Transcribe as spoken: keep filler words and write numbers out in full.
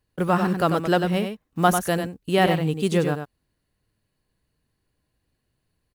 رہن کا مطلب ہے مسکن یا رہنے کی جگہ۔